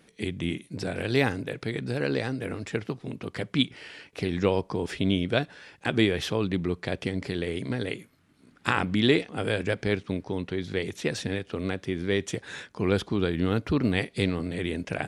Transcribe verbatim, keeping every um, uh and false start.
e di Zarah Leander, perché Zarah Leander a un certo punto capì che il gioco finiva, aveva i soldi bloccati anche lei, ma lei, abile, aveva già aperto un conto in Svezia, se n'è tornata in Svezia con la scusa di una tournée e non è rientrata.